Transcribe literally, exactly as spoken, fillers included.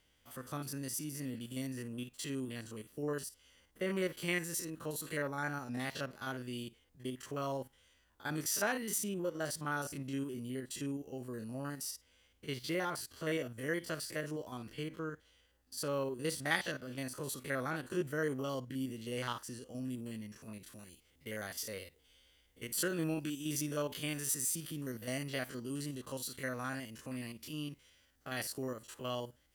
for Clemson this season. It begins in week two against Wake Forest. Then we have Kansas and Coastal Carolina, a matchup out of the Big twelve. I'm excited to see what Les Miles can do in year two over in Lawrence. His Jayhawks play a very tough schedule on paper, so this matchup against Coastal Carolina could very well be the Jayhawks' only win in twenty twenty, dare I say it. It certainly won't be easy, though. Kansas is seeking revenge after losing to Coastal Carolina in twenty nineteen by a score of twelve